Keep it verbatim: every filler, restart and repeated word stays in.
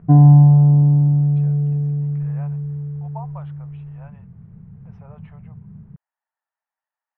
Kesinlikle yani o bambaşka bir şey yani mesela çocuk